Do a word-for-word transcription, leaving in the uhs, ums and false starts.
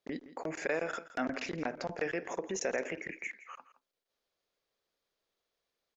Lui confère un climat tempéré propice à l'agriculture.